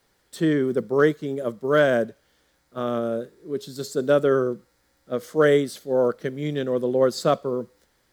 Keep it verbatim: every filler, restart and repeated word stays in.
two, the breaking of bread, uh, which is just another uh, phrase for communion or the Lord's Supper.